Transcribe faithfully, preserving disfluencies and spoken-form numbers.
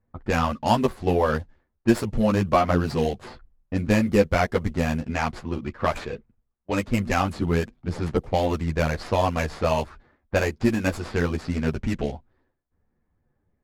down on the floor, disappointed by my results, and then get back up again and absolutely crush it. When it came down to it, this is the quality that I saw in myself that I didn't necessarily see in other people.